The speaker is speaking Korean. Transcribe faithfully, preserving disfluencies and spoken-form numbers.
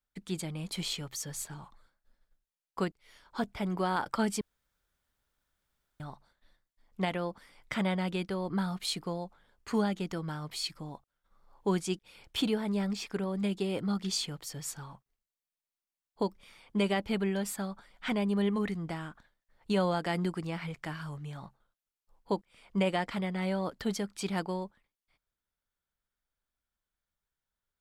죽기 전에 주시옵소서. 곧 허탄과 거짓 나로 가난하게도 마옵시고 부하게도 마옵시고 오직 필요한 양식으로 내게 먹이시옵소서. 혹 내가 배불러서 하나님을 모른다, 여호와가 누구냐 할까 하오며, 혹 내가 가난하여 도적질하고